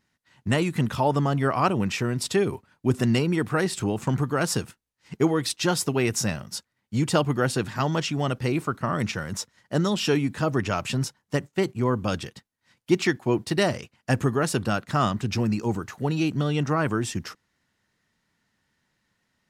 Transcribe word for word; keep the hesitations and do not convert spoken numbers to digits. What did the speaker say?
Now you can call them on your auto insurance too with the Name Your Price tool from Progressive. It works just the way it sounds. You tell Progressive how much you want to pay for car insurance, and they'll show you coverage options that fit your budget. Get your quote today at Progressive dot com to join the over twenty-eight million drivers who... Tr-